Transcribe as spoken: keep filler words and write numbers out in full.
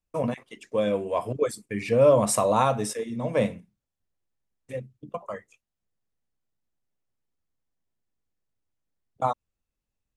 né? Que tipo é o arroz, o feijão, a salada, isso aí não vem. Vem tudo à parte.